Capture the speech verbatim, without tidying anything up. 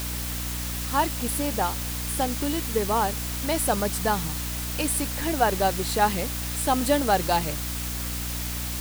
ਹਰ ਕਿਸੇ ਦਾ ਸੰਤੁਲਿਤ ਵਿਵਹਾਰ ਮੈਂ ਸਮਝਦਾ ਹਾਂ। ਇਹ ਸਿੱਖਣ ਵਰਗਾ ਵਿਸ਼ਾ ਹੈ, ਸਮਝਣ ਵਰਗਾ ਹੈ।